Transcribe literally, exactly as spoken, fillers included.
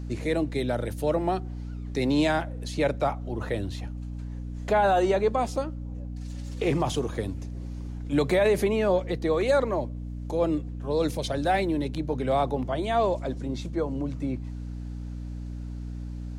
dijeron que la reforma tenía cierta urgencia. Cada día que pasa es más urgente. Lo que ha definido este gobierno, con Rodolfo Saldain y un equipo que lo ha acompañado, al principio multi